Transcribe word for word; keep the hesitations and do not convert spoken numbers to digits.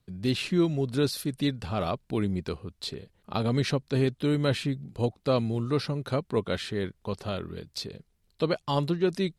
দেশীয় মুদ্রাস্ফীতির ধারা পরিমিত হচ্ছে। আগামী সপ্তাহে ত্রৈমাসিক ভোক্তা মূল্য সংখ্যা প্রকাশের কথা রয়েছে। তবে আন্তর্জাতিক